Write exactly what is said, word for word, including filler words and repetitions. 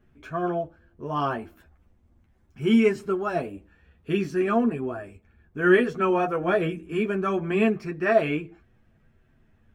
eternal life. He is the way. He's the only way. There is no other way, even though men today